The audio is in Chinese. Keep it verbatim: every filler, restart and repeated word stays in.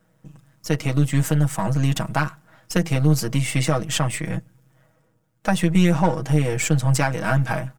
在铁路局分的房子里长大，在铁路子弟学校里上学。大学毕业后，他也顺从家里的安排，